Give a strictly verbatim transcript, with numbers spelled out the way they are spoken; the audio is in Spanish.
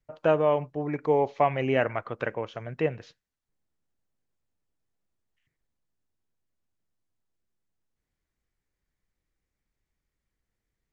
adaptado a un público familiar más que otra cosa, ¿me entiendes?